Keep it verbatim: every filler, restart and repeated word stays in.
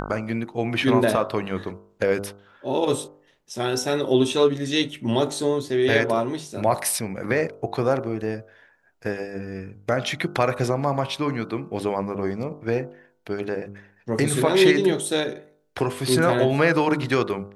Ben günlük on beş on altı Günde. saat oynuyordum. Evet. O sen sen oluşabilecek maksimum seviyeye Evet. varmışsın. Maksimum ve o kadar böyle eee, ben çünkü para kazanma amaçlı oynuyordum o zamanlar oyunu ve böyle en ufak Profesyonel miydin şey yoksa profesyonel internet? olmaya doğru gidiyordum.